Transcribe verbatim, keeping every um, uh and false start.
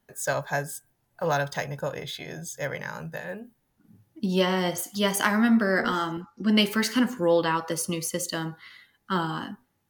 itself has a lot of technical issues every now and then. Yes. Yes. I remember um, when they first kind of rolled out this new system, uh,